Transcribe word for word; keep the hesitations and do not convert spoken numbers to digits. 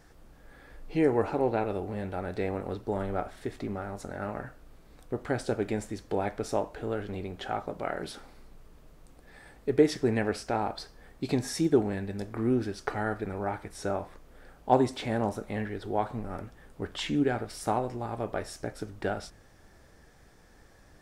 Here we're huddled out of the wind on a day when it was blowing about fifty miles an hour. We're pressed up against these black basalt pillars and eating chocolate bars. It basically never stops. You can see the wind in the grooves it's carved in the rock itself. All these channels that Andrea's walking on were chewed out of solid lava by specks of dust.